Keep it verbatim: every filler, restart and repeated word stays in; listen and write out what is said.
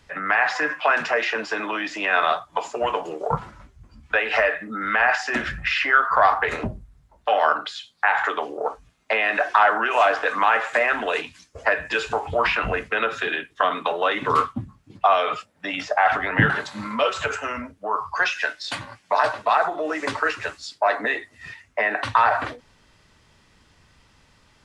massive plantations in Louisiana before the war. They had massive sharecropping farms after the war. And I realized that my family had disproportionately benefited from the labor of these African Americans, most of whom were Christians, Bible-believing Christians like me. And I,